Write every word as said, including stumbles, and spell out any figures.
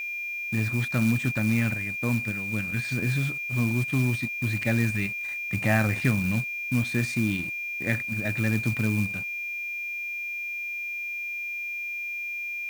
les gusta mucho también el reggaetón, pero bueno, esos, esos son los gustos musicales de, de cada región, ¿no? No sé si aclaré tu pregunta.